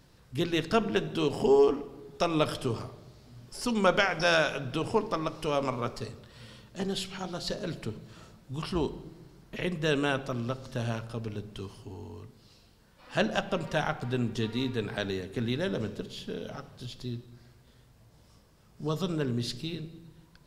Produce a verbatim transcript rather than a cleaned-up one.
قال لي قبل الدخول طلقتها ثم بعد الدخول طلقتها مرتين. أنا سبحان الله سألته قلت له عندما طلقتها قبل الدخول هل أقمت عقدا جديدا عليها؟ قال لي لا لا ما درتش عقد جديد. وظن المسكين